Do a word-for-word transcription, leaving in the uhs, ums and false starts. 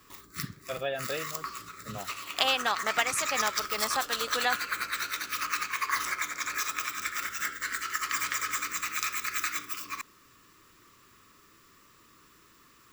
¿Ryan Reynolds? No. Eh, no, me parece que no, porque en esa película...